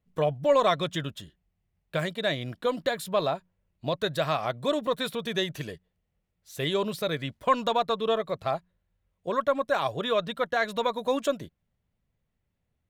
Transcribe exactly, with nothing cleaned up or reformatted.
ପ୍ରବଳ ରାଗ ଚିଡ଼ୁଚି, କାହିଁକିନା ଇନ୍‌କମ୍ ଟ୍ୟାକ୍ସ ବାଲା ମତେ ଯାହା ଆଗରୁ ପ୍ରତିଶ୍ରୁତି ଦେଇଥିଲେ, ସେଇ ଅନୁସାରେ ରିଫଣ୍ଡ ଦବା ତ ଦୂରର କଥା, ଓଲଟା ମତେ ଆହୁରି ଅଧିକ ଟ୍ୟାକ୍ସ ଦବାକୁ କହୁଚନ୍ତି ।